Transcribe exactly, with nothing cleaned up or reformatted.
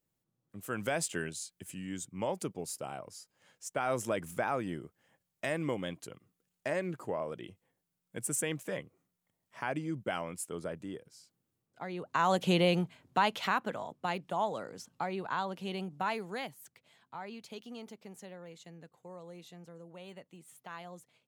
And for investors, if you use multiple styles, styles like value and momentum and quality, it's the same thing. How do you balance those ideas? Are you allocating by capital, by dollars? Are you allocating by risk? Are you taking into consideration the correlations or the way that these styles